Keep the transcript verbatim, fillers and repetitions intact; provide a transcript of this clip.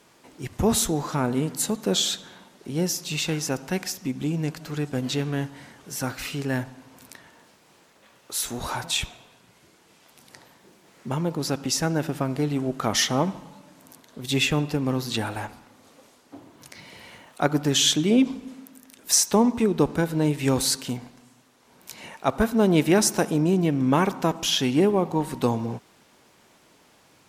i posłuchali, co też jest dzisiaj za tekst biblijny, który będziemy za chwilę słuchać. Mamy go zapisane w Ewangelii Łukasza w dziesiątym rozdziale. A gdy szli, wstąpił do pewnej wioski, a pewna niewiasta imieniem Marta przyjęła go w domu.